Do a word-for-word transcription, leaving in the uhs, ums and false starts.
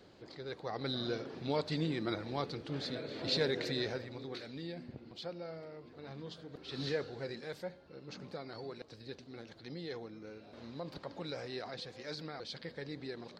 كذلك هو عمل مواطني، من المواطن التونسي يشارك في هذه الموضوع الأمنية، وإن شاء الله نوصلوا باش نجابوا هذه الآفة. المشكل تاعنا هو التهديدات الإقليمية، هو المنطقة كلها هي عايشة في أزمة. شقيقة ليبيا من